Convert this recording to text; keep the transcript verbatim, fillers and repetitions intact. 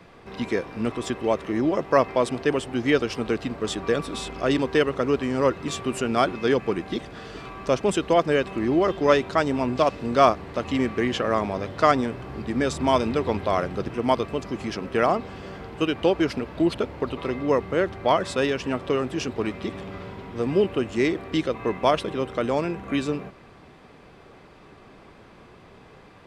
Në këtë situatë krijuar, pra pas më tepër se dy vjetësh në drejtinë e presidencës, ai më tepër ka luajtur një rol institucional dhe jo politik. Tashmë situata e krijuar kur ai ka një mandat nga takimi Berisha Rama dhe ka një ndihmës madhe ndërkombëtare nga diplomatët më të fuqishëm në Tiranë, zoti Topi është në kushtet për të treguar për herë të parë se ai është një aktor i rëndësishëm politik dhe mund të gjejë pikat përbashkëta që do të kalonin krizën